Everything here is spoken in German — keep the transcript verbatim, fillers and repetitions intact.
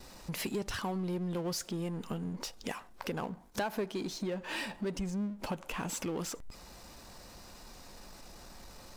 für ihr Traumleben losgehen. Und ja, genau, dafür gehe ich hier mit diesem Podcast los.